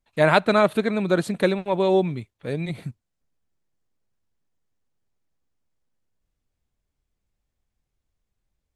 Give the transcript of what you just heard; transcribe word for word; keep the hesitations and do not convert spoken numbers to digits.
يعني حتى انا افتكر ان المدرسين كلموا ابويا وامي، فاهمني.